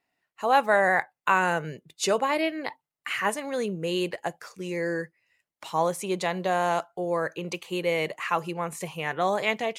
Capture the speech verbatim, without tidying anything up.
However, um, Joe Biden hasn't really made a clear policy agenda or indicated how he wants to handle anti